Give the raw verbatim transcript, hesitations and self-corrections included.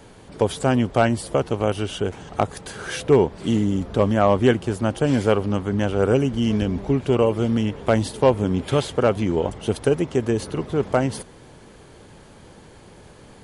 Powstaniu państwa towarzyszy akt chrztu i to miało wielkie znaczenie zarówno w wymiarze religijnym, kulturowym i państwowym i to sprawiło, że wtedy, kiedy struktur państw